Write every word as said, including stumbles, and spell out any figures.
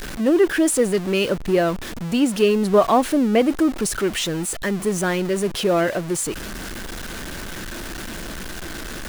Ludicrous as it may appear, these games were often medical prescriptions and designed as a cure of the sick.